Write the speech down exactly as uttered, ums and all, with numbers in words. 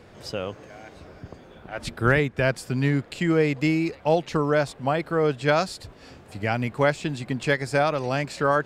So that's great. That's the new Q A D Ultra Rest Micro Adjust. If you got any questions, you can check us out at Lancaster R